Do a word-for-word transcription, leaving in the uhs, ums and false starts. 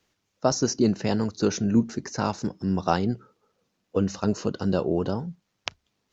Was ist die Entfernung zwischen Ludwigshafen am Rhein und Frankfurt an der Oder?